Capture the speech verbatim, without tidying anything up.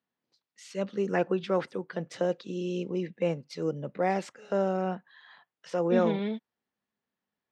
Simply, like, we drove through Kentucky, we've been to Nebraska, so we'll Mhm.